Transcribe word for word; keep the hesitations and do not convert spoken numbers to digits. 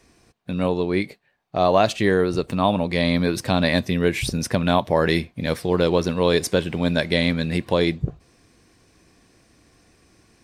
in the middle of the week. Uh, last year, it was a phenomenal game. It was kind of Anthony Richardson's coming out party. You know, Florida wasn't really expected to win that game, and he played